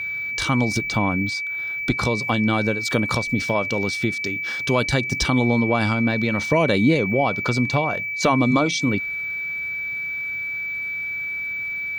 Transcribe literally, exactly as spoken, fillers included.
tunnels at times because I know that it's going to cost me five dollars fifty. Do I take the tunnel on the way home maybe on a Friday? Yeah. Why? Because I'm tired. So I'm emotionally